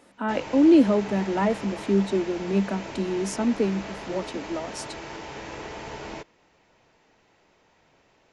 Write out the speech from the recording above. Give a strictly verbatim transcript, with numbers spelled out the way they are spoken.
I only hope that life in the future will make up to you something of what you've lost.